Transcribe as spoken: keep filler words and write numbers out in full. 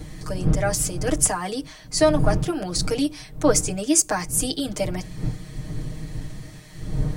con interossei dorsali sono quattro muscoli posti negli spazi intermettali